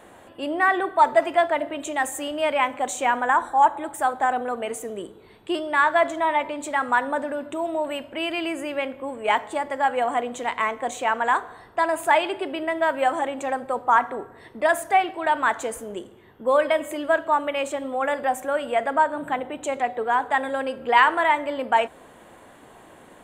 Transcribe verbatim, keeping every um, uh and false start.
ఇన్నాళ్ళు పద్ధతిగా కనిపించిన senior anchor Shyamala hot looks అవతారంలో మెరిసింది. కింగ్ నాగార్జున నటించిన మన్మధుడు టూ మూవీ ప్రీ రిలీజ్ ఈవెంట్కు వ్యాఖ్యాతగా వ్యవహరించిన యాంకర్ శ్యామల తన శైలికి భిన్నంగా వ్యవహరించడంతో పాటు డ్రెస్ స్టైల్ కూడా మార్చేసింది. Gold and silver combination model డ్రెస్లో ఎదభాగం కనిపించేటట్టుగా తనలోని గ్లామర్ యాంగిల్ని బయట